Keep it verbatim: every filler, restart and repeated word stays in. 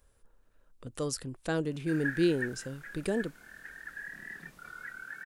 But those confounded human beings have begun to...